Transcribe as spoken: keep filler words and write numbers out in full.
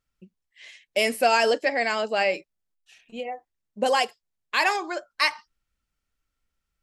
And so I looked at her and I was like, yeah, but like, I don't really, I,